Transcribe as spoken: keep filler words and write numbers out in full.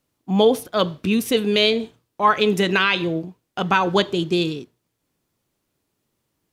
most abusive men are in denial about what they did.